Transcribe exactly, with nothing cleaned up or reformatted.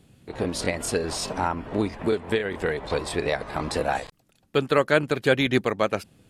Circumstances, um, we, we're very, very pleased with the outcome today. Bentrokan terjadi di perbatasan